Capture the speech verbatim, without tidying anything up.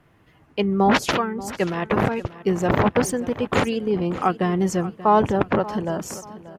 In most ferns, gametophyte is a photosynthetic free-living organism called a prothollus.